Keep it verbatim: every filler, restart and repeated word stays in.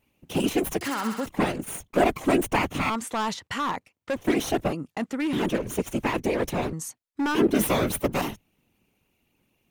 Vacations to come with Quince. Go to quince.com slash pack for free shipping and three hundred sixty-five day returns. Mom deserves the best.